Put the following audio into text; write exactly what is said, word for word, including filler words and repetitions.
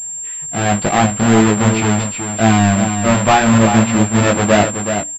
uh, to entrepreneurial ventures, um, or environmental ventures, whatever that